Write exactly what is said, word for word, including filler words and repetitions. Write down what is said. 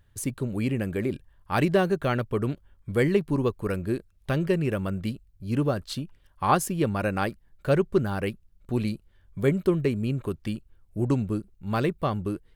வசிக்கும் உயிரினங்களில் அரிதாகக் காணப்படும் வெள்ளைப் புருவக் குரங்கு, தங்க நிற மந்தி, இருவாச்சி, ஆசிய மரநாய், கறுப்பு நாரை, புலி, வெண்தொண்டை மீன்கொத்தி, உடும்பு, மலைப்பாம்பு